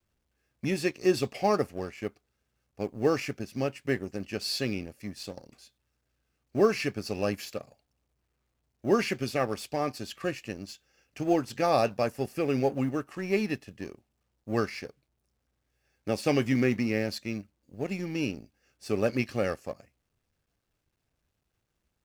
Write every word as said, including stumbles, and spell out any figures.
Music is a part of worship, but worship is much bigger than just singing a few songs. Worship is a lifestyle. Worship is our response as Christians towards God by fulfilling what we were created to do, worship. Now, some of you may be asking, what do you mean? So let me clarify.